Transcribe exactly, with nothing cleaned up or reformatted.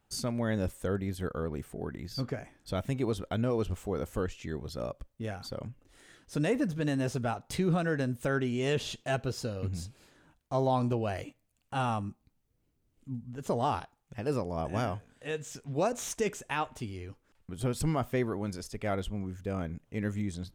somewhere in the thirties or early forties. Okay. So I think it was, I know it was before the first year was up. Yeah. So, so Nathan's been in this about two hundred thirty-ish episodes mm-hmm. along the way. Um, that's a lot. That is a lot. Wow. It's what sticks out to you. So some of my favorite ones that stick out is when we've done interviews and